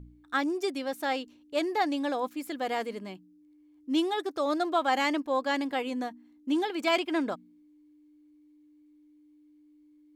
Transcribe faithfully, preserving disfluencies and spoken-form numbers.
അഞ്ച് ദിവസായി എന്താ നിങ്ങൾ ഓഫീസിൽ വരാതിരുന്നേ? നിങ്ങൾക്ക് തോന്നുമ്പോ വരാനും പോകാനും കഴിയുന്ന് നിങ്ങൾ വിചാരിക്കണുണ്ടോ?